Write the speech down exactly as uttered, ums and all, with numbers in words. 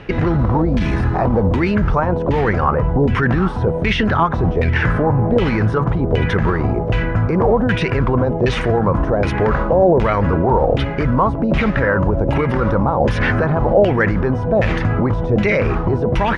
It will breathe, and the green plants growing on it will produce sufficient oxygen for billions of people to breathe. In order to implement this form of transport all around the world, it must be compared with equivalent amounts that have already been spent, which today is approximately